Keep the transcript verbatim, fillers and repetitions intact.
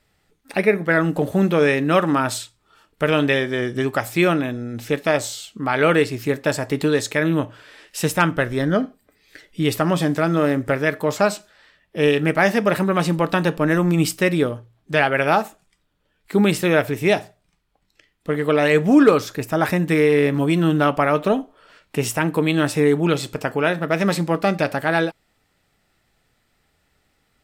hay que recuperar un conjunto de normas, perdón, de, de, de educación en ciertos valores y ciertas actitudes que ahora mismo se están perdiendo y estamos entrando en perder cosas. Eh, me parece, por ejemplo, más importante poner un ministerio de la verdad que un ministerio de la felicidad. Porque con la de bulos que está la gente moviendo de un lado para otro, que se están comiendo una serie de bulos espectaculares, me parece más importante atacar al